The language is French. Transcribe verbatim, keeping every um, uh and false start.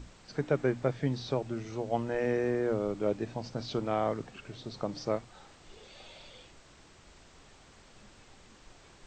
Est-ce que tu n'avais pas fait une sorte de journée euh, de la défense nationale ou quelque chose comme ça?